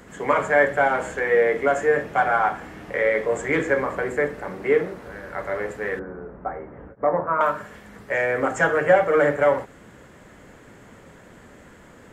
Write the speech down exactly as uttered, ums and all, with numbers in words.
Sumarse a estas eh, clases para eh, conseguir ser más felices también eh, a través del baile. Vamos a eh, marcharnos ya, pero les esperamos.